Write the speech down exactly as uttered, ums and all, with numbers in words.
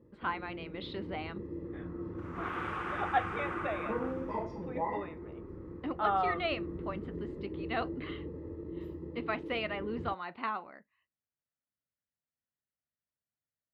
Hi, my name is Shazam. I can't say it. Please believe me. What's um, your name? Points at the sticky note. If I say it, I lose all my power.